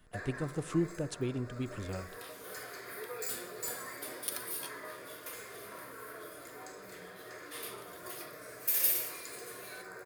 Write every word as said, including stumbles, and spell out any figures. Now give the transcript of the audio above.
and think of the fruit that's waiting to be preserved.